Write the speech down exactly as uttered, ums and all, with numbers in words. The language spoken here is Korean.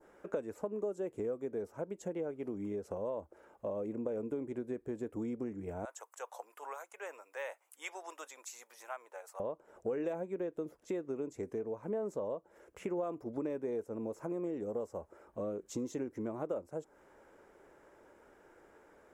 까지 선거제 개혁에 대해서 합의 처리하기로 위해서 어, 이른바 연동 비례대표제 도입을 위한 적극적 검토를 하기로 했는데 이 부분도 지금 지지부진합니다. 그래서 원래 하기로 했던 숙제들은 제대로 하면서 필요한 부분에 대해서는 뭐 상임위를 열어서 어, 진실을 규명하던 사실.